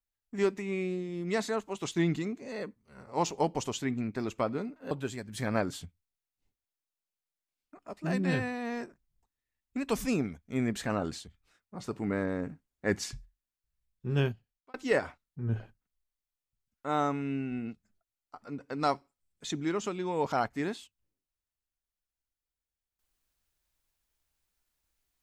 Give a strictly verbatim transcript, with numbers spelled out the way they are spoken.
Διότι μια σειρά όπως το stringing, ε, όπως το stringing τέλος πάντων, όντως για την ψυχανάλυση. Απλά είναι, είναι, είναι το theme, είναι η ψυχανάλυση. Ας το πούμε έτσι. Ναι. But yeah. Ναι. Um, να συμπληρώσω λίγο χαρακτήρες.